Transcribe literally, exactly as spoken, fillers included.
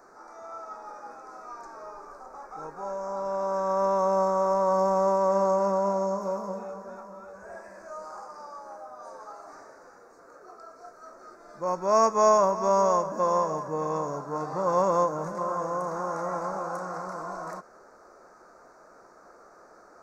بابا بابا بابا بابا